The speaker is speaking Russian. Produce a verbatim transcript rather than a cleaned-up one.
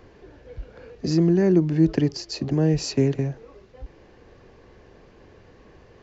земля любви тридцать седьмая серия